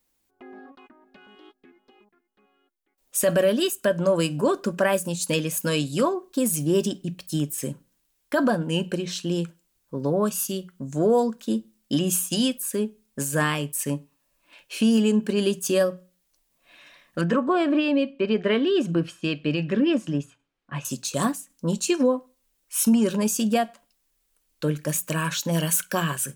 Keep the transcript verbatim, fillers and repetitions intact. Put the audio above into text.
Собрались под Новый год у праздничной лесной елки звери и птицы. Кабаны пришли, лоси, волки, лисицы, зайцы. Филин прилетел. В другое время передрались бы все, перегрызлись, а сейчас ничего, смирно сидят. Только страшные рассказы